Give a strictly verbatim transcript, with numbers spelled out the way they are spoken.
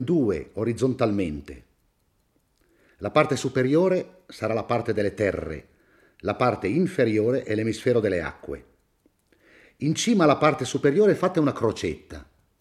due orizzontalmente. La parte superiore sarà la parte delle terre, la parte inferiore è l'emisfero delle acque. In cima alla parte superiore fate una crocetta.